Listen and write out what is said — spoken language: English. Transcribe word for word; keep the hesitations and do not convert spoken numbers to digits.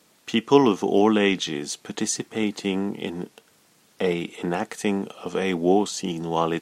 People of all ages participating in a enacting of a war scene while it